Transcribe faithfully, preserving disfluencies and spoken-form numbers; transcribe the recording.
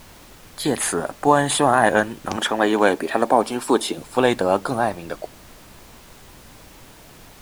借此，波恩希望艾恩能成为一位比他的暴君父亲弗雷德更爱民的国